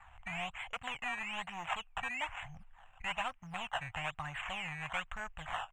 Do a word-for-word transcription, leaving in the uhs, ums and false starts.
Nay, it might more than reduce it to nothing, without nature thereby failing of her purpose.